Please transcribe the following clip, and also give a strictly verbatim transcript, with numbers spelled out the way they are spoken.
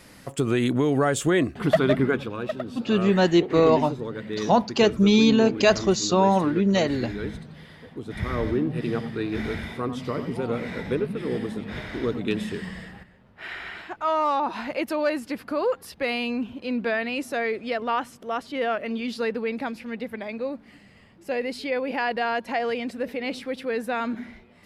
After the Will Race win. Christina, congratulations. Route du Mas des Ports, trente-quatre mille quatre cents Lunel. Was a tailwind heading up the, the front straight? Was that a, a benefit or was it work against you? Oh, it's always difficult being in Burnie. So yeah, last last year, and usually the wind comes from a different angle. So this year we had uh, Taylor into the finish, which was um,